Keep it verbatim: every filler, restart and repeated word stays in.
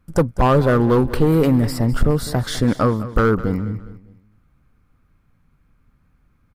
The bars are located in the central section of Bourbon.